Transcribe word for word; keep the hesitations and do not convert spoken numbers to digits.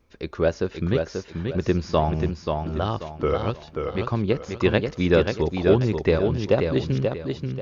Aggressive, Aggressive Mix, Mix mit dem Song, mit dem Song Lovebird. Wir kommen jetzt direkt wieder zur Chronik der Unsterblichen.